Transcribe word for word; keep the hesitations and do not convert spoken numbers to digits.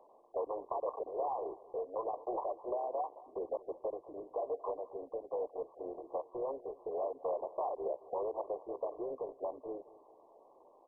con un paro general, en una puja clara de los sectores sindicales con ese intento de flexibilización que se da en todas las áreas. Podemos decir también que el plantel